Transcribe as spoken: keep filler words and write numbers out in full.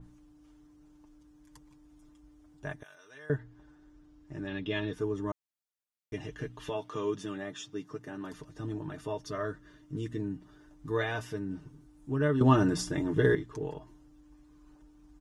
Back out of there. And then again, if it was wrong, I can hit click fault codes and actually click on my, tell me what my faults are. And you can graph and whatever you want on this thing. Very cool.